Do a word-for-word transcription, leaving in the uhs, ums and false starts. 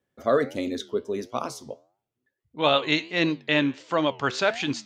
hurricane as quickly as possible. Well, it, and and from a perception